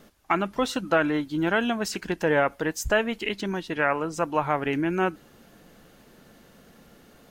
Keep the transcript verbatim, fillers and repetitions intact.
Она просит далее Генерального секретаря представить эти материалы заблаговременно